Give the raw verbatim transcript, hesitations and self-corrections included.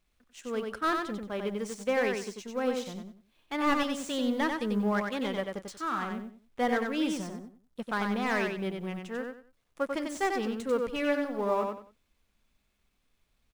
actually contemplated this very situation, and having seen nothing more in it at the time than a reason, if I married Midwinter, for consenting to appear in the world